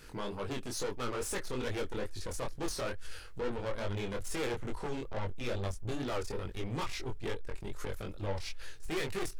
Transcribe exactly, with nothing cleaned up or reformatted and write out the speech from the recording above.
Man har hittills sålt närmare sexhundra helt elektriska stadsbussar. Volvo har även inlett serieproduktion av ellastbilar sedan i mars, uppger teknikchefen Lars Stenqvist.